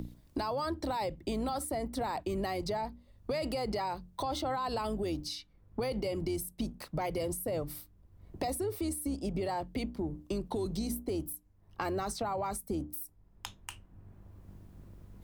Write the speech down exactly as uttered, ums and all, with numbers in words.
na one tribe in north central in Naija wey get their cultural language wey dem dey speak by themselves. Person fit see Ibira people in Kogi State and Nasarawa State.